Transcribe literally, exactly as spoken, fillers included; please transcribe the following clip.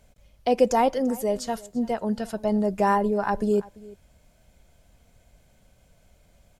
Er gedeiht in Gesellschaften der Unterverbände Gallio-Abieto